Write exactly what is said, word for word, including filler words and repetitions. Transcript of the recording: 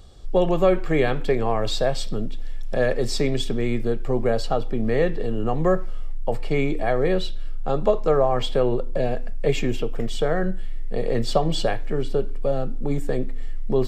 Well, without preempting our assessment, uh, it seems to me that progress has been made in a number of key areas, um, but there are still uh, issues of concern in some sectors that uh, we think will